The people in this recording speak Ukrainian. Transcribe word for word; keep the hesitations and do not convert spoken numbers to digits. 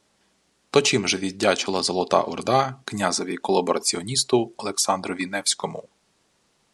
То чим же віддячила Золота Орда князеві-колабораціоністу Олександрові Невському?